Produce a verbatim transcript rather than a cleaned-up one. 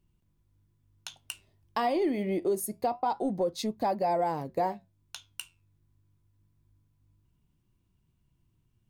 Anyị riri osikapa ụbọchị ụka gara aga.